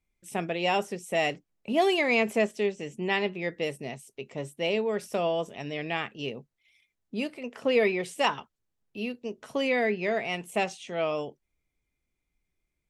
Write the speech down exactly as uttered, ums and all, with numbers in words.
somebody else who said, healing your ancestors is none of your business because they were souls and they're not you. You can clear yourself. You can clear your ancestral